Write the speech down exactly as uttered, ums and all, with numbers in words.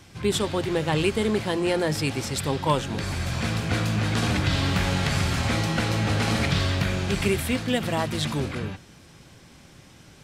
πίσω από τη μεγαλύτερη μηχανή αναζήτησης στον κόσμο. Η κρυφή πλευρά της Google.